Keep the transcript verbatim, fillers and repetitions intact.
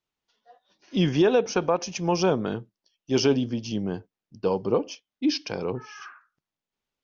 I wiele przebaczyć możemy, jeżeli widzimy dobroć i szczerość.